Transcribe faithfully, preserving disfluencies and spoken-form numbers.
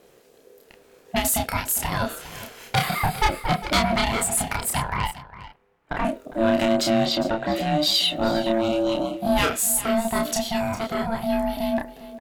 No secret still. Nobody has a secret still, right? Alright, we want to get into your book reviews. What are you reading? Yes, I would love to hear about what you're reading.